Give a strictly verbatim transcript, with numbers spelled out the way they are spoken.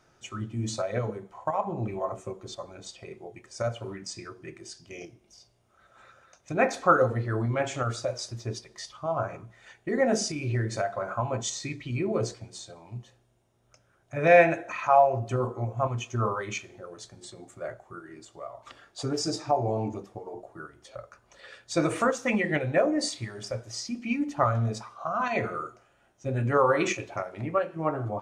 to reduce I O, we'd probably want to focus on this table because that's where we'd see our biggest gains. The next part over here, we mentioned our set statistics time. You're going to see here exactly how much C P U was consumed, and then how, dur how much duration here was consumed for that query as well. So this is how long the total query took. So the first thing you're going to notice here is that the C P U time is higher than the duration time. And you might be wondering, well,